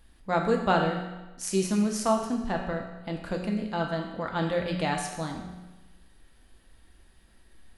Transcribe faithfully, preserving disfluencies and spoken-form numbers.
Rub with butter, season with salt and pepper, and cook in the oven or under a gas flame.